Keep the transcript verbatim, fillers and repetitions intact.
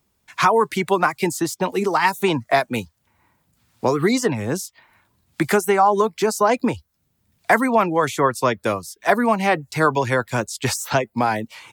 How are people not consistently laughing at me? Well, the reason is because they all look just like me. Everyone wore shorts like those. Everyone had terrible haircuts just like mine.